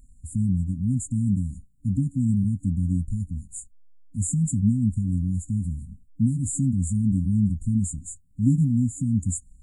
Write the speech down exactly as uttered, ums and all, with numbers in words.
Finally, that one standout, a Decker interrupted by the apocalypse. A sense of melancholy washed over him. Not a single zombie roamed the premises, leaving Lee Feng to